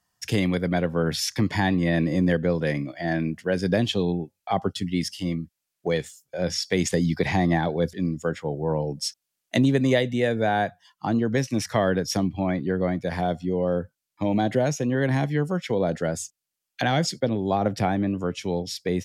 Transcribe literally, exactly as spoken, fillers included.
came with a metaverse companion in their building, and residential opportunities came with a space that you could hang out with in virtual worlds. And even the idea that on your business card at some point, you're going to have your home address and you're going to have your virtual address. And I've spent a lot of time in virtual space